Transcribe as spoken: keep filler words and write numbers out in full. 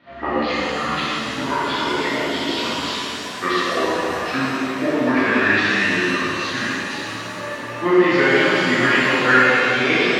With these engines, the original Fairchild T eight